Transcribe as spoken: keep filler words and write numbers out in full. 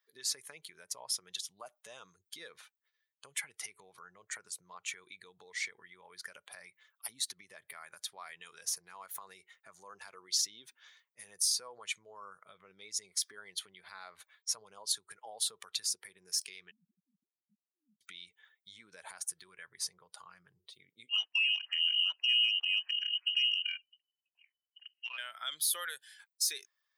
just say thank you. That's awesome. And just let them give. Don't try to take over, and don't try this macho ego bullshit where you always got to pay. I used to be that guy. That's why I know this. And now I finally have learned how to receive. And it's so much more of an amazing experience when you have someone else who can also participate in this game and be you that has to do it every single time. And you, you yeah, I'm sort of see